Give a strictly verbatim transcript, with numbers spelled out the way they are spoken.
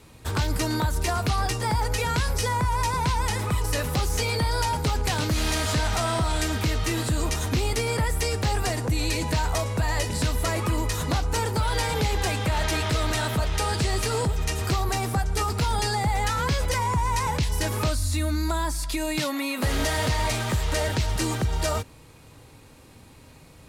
Anche un maschio a volte piange, se fossi nella tua camicia o anche più giù, mi diresti pervertita o peggio fai tu, ma perdona i miei peccati come ha fatto Gesù, come hai fatto con le altre. Se fossi un maschio io mi venderei per tutto.